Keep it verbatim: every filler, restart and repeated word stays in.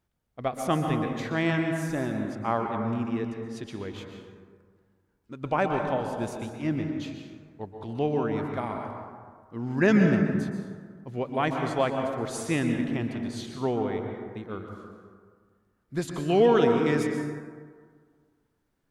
about something that transcends our immediate situation. The Bible calls this the image or glory of God, the remnant of what life was like before sin began to destroy the earth. This glory is